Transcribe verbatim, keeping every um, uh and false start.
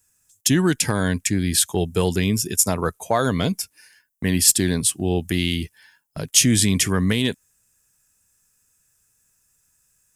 do return to the school buildings. It's not a requirement. Many students will be uh, choosing to remain at